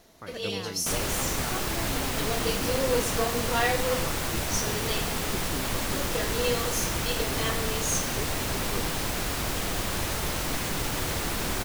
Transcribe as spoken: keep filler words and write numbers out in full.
Right, the age of six. And what they do is go to firewood so that they can cook their meals, feed their families.